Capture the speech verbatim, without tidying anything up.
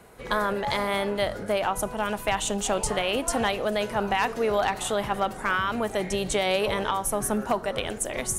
Um, and they also put on a fashion show today. Tonight when they come back, we will actually have a prom with a D J and also some polka dancers.